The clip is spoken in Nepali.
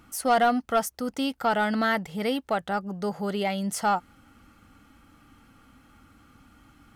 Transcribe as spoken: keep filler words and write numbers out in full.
स्वरम प्रस्तुतीकरणमा धेरै पटक दोहोऱ्याइन्छ।